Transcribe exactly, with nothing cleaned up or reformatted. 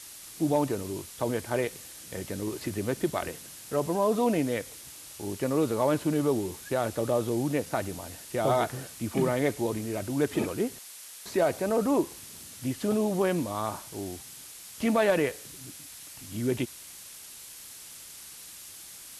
ပူပေါင်းကျွန်တော်တို့ဆောင်ရွက်ထားတဲ့အဲကျွန်တော်တို့အစီအစဉ်ပဲဖြစ်ပါတယ်အဲ့တော့ပထမဆုံးအနေနဲ့ဟိုကျွန်တော်တို့စကားဝိုင်းဆွေးနွေးပွဲကိုဆရာဒေါက်တာဇော်ဦးနဲ့စတင်ပါတယ်ဆရာကဒီဖိုရမ်ရဲ့ကိုအော်ဒီနေတာတူလည်းဖြစ်တော့လေဆရာကျွန်တော်တို့ဒီဆွေးနွေးပွဲမှာဟိုကျင်းပရတဲ့ရည်ရွယ်ချက်